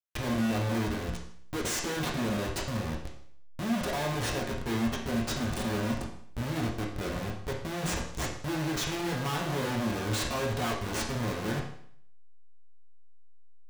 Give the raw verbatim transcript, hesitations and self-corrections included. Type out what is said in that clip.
turning my word, but scarce me on my tongue. Reads almost like a page from two three, beautiful poem, but for instance, in which many of my world years are doubtless familiar.